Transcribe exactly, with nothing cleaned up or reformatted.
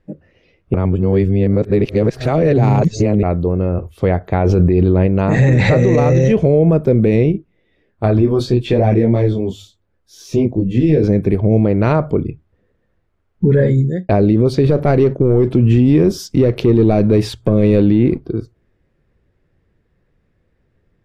E lá no movimento dele que é Maradona foi a casa dele lá em Nápoles, está do lado de Roma também. Ali você tiraria mais uns cinco dias entre Roma e Nápoles. Por aí, né? Ali você já estaria com oito dias e aquele lá da Espanha ali...